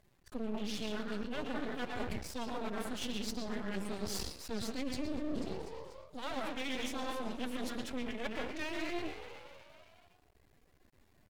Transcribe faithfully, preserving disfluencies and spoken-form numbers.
going to share another epic saltwater fishing story with us. So stay tuned. A lot of me is also the difference between an epic day